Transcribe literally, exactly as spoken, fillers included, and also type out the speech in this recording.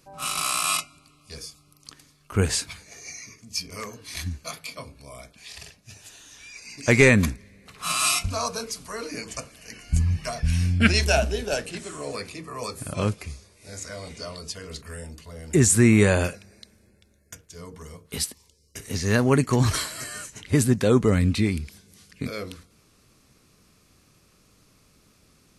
Yes. Chris. Joe. Oh, come on. Again. No, that's brilliant. Leave that, leave that. Keep it rolling, keep it rolling. Okay. That's Alan, Alan Taylor's grand plan. Is the, uh... Dobro. Is, is that what he called? Is the Dobro in G? Um...